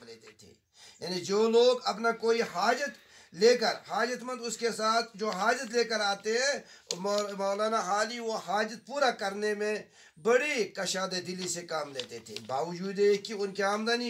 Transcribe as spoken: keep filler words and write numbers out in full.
लेते थे। यानी जो लोग अपना कोई हाजत लेकर, हाजतमंद उसके साथ जो हाजत लेकर आते हैं, मौलाना हाली वो हाजत पूरा करने में बड़ी कशाद दिली से काम लेते थे। बावजूद कि उनकी आमदनी